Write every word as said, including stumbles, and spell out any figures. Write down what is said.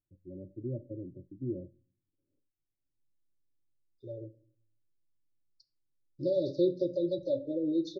La mayoría fueron positivas. Claro. No, estoy totalmente de acuerdo. De hecho,